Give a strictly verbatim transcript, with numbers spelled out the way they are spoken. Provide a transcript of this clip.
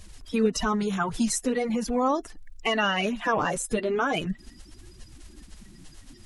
He would tell me how he stood in his world, and I how I stood in mine.